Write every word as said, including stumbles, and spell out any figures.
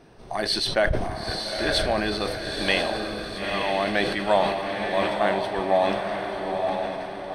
I suspect this one is a male. No, I may be wrong. A lot of times we're wrong.